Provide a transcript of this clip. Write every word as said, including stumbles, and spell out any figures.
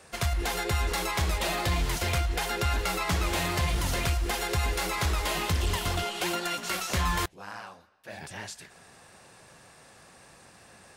Wow, fantastic.